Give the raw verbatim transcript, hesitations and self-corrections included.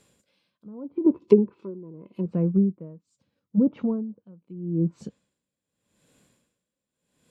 And I want you to think for a minute as I read this, which ones of these